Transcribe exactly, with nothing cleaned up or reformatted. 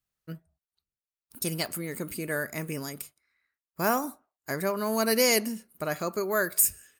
getting up from your computer and being like, well, I don't know what I did, but I hope it worked.